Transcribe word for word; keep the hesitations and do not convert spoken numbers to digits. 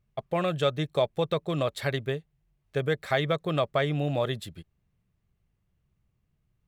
ଆପଣ ଯଦି କପୋତକୁ ନ ଛାଡ଼ିବେ, ତେବେ ଖାଇବାକୁ ନ ପାଇ ମୁଁ ମରିଯିବି ।